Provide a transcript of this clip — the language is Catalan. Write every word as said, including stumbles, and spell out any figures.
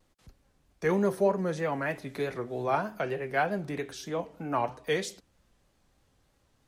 Té una forma geomètrica irregular allargada en direcció nord-est.